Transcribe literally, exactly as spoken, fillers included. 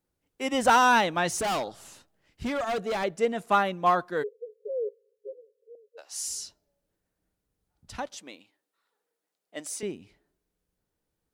It is I, myself. Here are the identifying markers. Touch me and see.